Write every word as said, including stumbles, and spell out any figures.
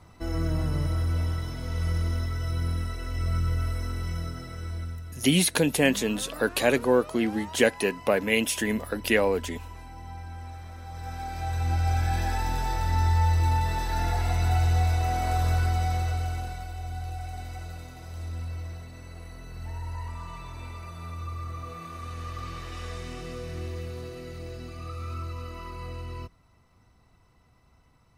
These contentions are categorically rejected by mainstream archaeology.